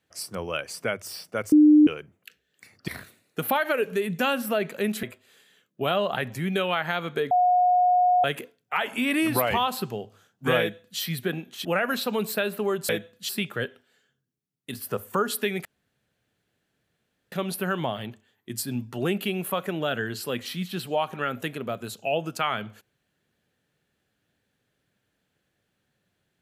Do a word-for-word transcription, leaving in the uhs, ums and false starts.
no less. That's that's good. The five hundred, it does like intrigue. Well, I do know I have a big like. I it is right. possible that right. she's been whenever someone says the word right. secret, it's the first thing that comes to her mind. It's in blinking fucking letters. Like she's just walking around thinking about this all the time.